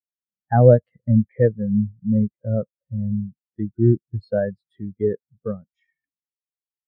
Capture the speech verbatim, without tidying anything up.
Alec and Kevin make up and the group decides to get brunch.